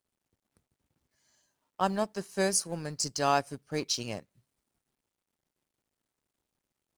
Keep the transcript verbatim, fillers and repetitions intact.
I'm not the first woman to die for preaching it.